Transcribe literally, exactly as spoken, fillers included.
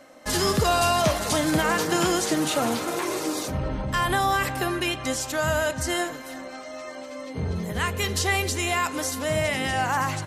Too cold when I lose control. I know I can be destructive, and I can change the atmosphere.